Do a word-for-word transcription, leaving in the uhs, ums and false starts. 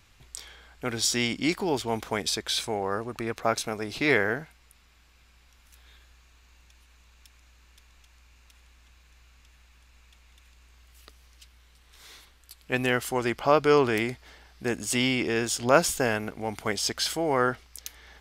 Notice Z equals one point six four would be approximately here. And therefore the probability that Z is less than one point six four